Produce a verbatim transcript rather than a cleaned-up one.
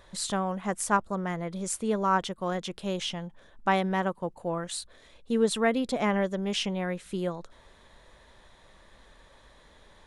Stone had supplemented his theological education by a medical course. He was ready to enter the missionary field.